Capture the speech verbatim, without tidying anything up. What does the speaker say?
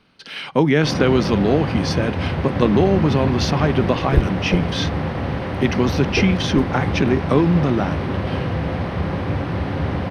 Oh yes, there was the law, he said, but the law was on the side of the Highland chiefs. It was the chiefs who actually owned the land.